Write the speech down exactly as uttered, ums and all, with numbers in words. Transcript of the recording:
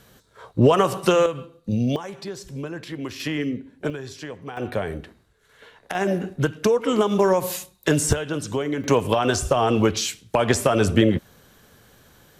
one of the mightiest military machine in the history of mankind. And the total number of insurgents going into Afghanistan, which Pakistan has been